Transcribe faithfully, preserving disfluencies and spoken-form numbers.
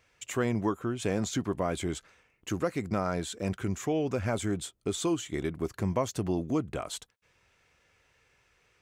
train workers and supervisors to recognize and control the hazards associated with combustible wood dust.